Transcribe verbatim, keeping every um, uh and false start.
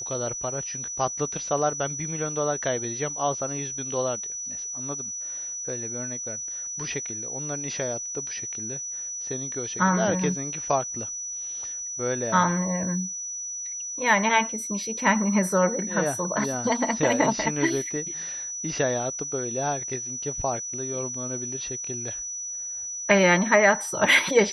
Bu kadar para, çünkü patlatırsalar ben bir milyon dolar kaybedeceğim. Al sana yüz bin dolar diyor. Mesela, anladın mı? Öyle bir örnek verdim. Bu şekilde. Onların iş hayatı da bu şekilde. Seninki o şekilde. Anlıyorum. Herkesinki farklı. Böyle yani. Anlıyorum. Yani herkesin işi kendine zor Ya velhasıl var. ya ya işin özeti, iş hayatı böyle. Herkesinki farklı yorumlanabilir şekilde. Yani hayat zor.